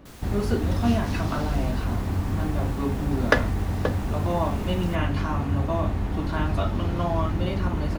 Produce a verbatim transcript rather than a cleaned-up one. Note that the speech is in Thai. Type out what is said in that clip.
รู้สึกไม่ค่อยอยากทำอะไรอะค่ะมันแบบเบื่อแล้วก็ไม่มีงานทำแล้วก็สุดท้ายก็นอนไม่ได้ทำอะไร